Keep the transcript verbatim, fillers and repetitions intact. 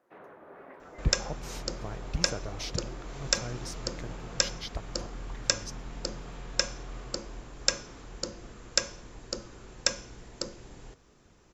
Der Kopf war in dieser Darstellung immer Teil des mecklenburgischen Stammwappen gewesen.